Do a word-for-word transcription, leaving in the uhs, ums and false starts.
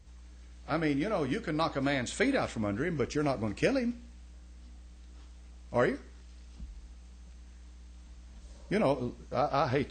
I mean, you know, you can knock a man's feet out from under him, but you're not going to kill him. Are you? You know, I, I hate